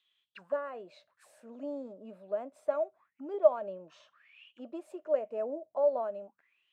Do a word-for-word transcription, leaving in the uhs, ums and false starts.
Vais, selim e volante são merónimos. E bicicleta é o holónimo.